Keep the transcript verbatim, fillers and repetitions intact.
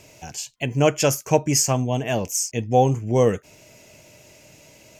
and not just copy someone else. It won't work.